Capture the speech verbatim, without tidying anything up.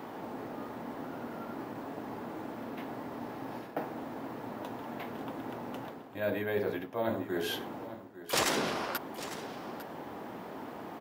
Ja, die weet dat u de pannenkoek is.